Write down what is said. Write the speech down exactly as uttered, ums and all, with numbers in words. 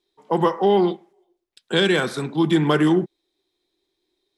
over all areas, including Mariupol.